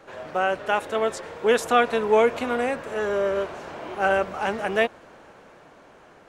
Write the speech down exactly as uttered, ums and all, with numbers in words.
But afterwards, we started working on it, uh, um, and, and then